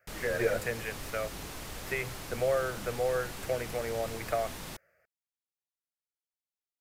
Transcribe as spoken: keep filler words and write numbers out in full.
yeah, yeah. contingent. So, see, the more the more twenty twenty-one we talk,